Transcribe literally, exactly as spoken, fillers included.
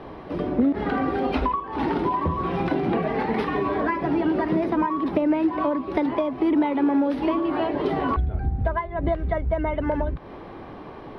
अभी हम कर रहे हैं सामान की पेमेंट और चलते हैं फिर मैडम मोमोज पे। तो गाइस अभी हम चलते हैं मैडम मोमोज।